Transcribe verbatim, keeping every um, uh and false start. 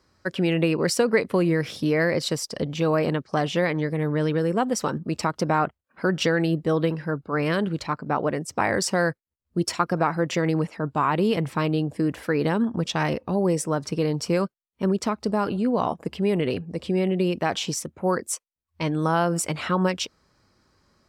Our community, we're so grateful you're here. It's just a joy and a pleasure, and you're going to really, really love this one. We talked about her journey building her brand. We talk about what inspires her. We talk about her journey with her body and finding food freedom, which I always love to get into. And we talked about you all, the community, the community that she supports and loves, and how much